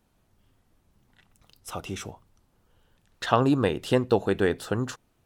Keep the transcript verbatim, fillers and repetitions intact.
草剃说，厂里每天都会对存储